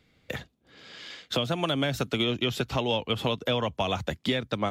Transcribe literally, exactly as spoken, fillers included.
Se on semmoinen mesta, että jos et halua, jos haluat Eurooppaa lähteä kiertämään,